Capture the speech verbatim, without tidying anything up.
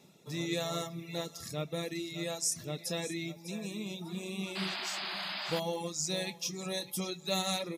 دیم نت خبری از خطری نیست، با ذکر تو در